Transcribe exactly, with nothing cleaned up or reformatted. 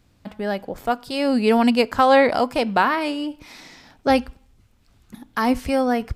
to be like, well, fuck you. You don't want to get color? Okay, bye. Like, I feel like